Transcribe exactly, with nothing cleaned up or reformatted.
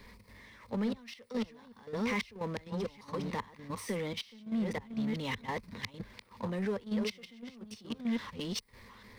我们要是饿了，他是我们永恒的赐人生命的灵粮。我们若因吃生肉体，